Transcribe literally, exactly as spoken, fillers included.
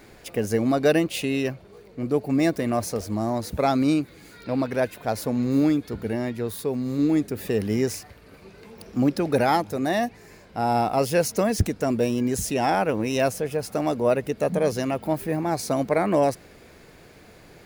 Quer dizer, uma garantia, um documento em nossas mãos. Para mim é uma gratificação muito grande, eu sou muito feliz, muito grato, né? As gestões que também iniciaram e essa gestão agora que está trazendo a confirmação para nós.